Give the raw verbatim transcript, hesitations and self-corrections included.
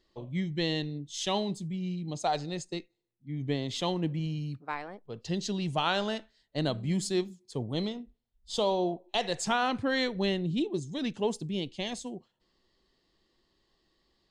You've been shown to be misogynistic. You've been shown to be violent, potentially violent and abusive to women. So at the time period when he was really close to being canceled,